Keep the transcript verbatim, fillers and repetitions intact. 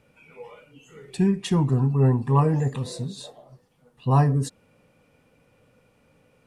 Two children wearing glow necklaces play with